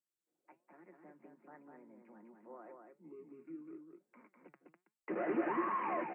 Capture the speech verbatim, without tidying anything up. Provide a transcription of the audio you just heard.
I thought of something funny in twenty-four. Let me hear it. twenty-five!